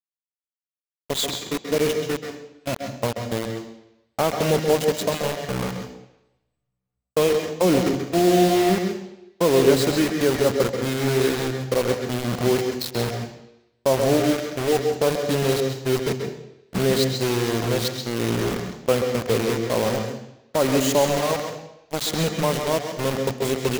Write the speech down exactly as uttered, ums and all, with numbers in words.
Ah, como posso falar? Olha, o valor já sabia que ia dar para aqui, para ver aqui oito, por favor, vou ficar aqui neste, neste, neste banco que eu ia falar. Olha, o salmão vai ser muito mais rápido, mesmo para fazer coisas